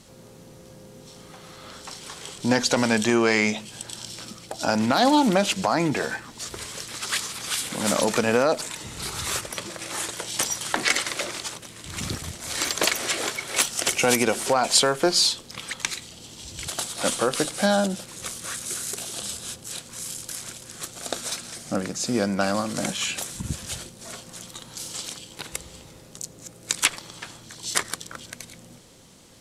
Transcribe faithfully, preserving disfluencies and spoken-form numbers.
Next, I'm going to do a, a nylon mesh binder. I'm going to open it up. Try to get a flat surface. A perfect pen. Now you can see a nylon mesh.